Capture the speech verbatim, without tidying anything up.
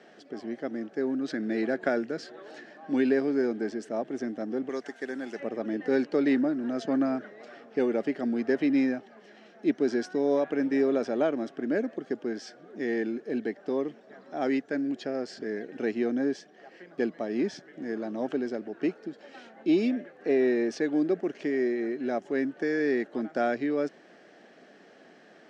específicamente unos en Neira Caldas, muy lejos de donde se estaba presentando el brote, que era en el departamento del Tolima, en una zona geográfica muy definida. Y pues esto ha prendido las alarmas, primero porque pues el, el vector habita en muchas eh, regiones del país, el Anopheles albopictus, y eh, segundo porque la fuente de contagio